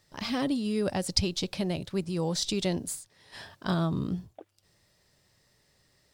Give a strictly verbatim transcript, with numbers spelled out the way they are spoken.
How do you as a teacher connect with your students um,